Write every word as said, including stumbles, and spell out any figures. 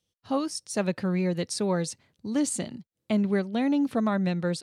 Hosts of A Career That Soars listen, and we're learning from our members